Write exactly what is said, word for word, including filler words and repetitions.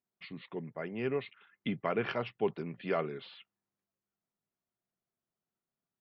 sus compañeros y parejas potenciales.